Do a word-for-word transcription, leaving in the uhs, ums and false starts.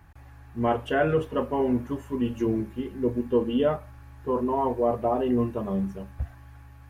Marcello strappò un ciuffo di giunchi, lo buttò via, tornò a guardare in lontananza.